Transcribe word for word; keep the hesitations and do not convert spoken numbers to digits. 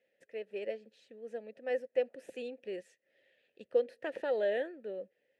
escrever a gente usa muito mais o tempo simples. E quando tu tá falando,